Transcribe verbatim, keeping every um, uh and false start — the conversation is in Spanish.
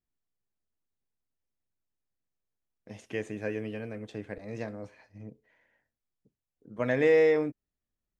Es que seis a diez millones no hay mucha diferencia, ¿no? O sea, ponele un